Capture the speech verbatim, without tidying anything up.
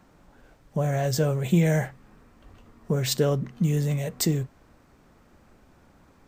Whereas over here, we're still using it to